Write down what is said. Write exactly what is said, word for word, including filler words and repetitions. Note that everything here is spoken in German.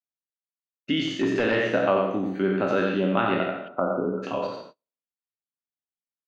Dies ist der letzte Aufruf für Passagier Mahia, falls du es brauchst.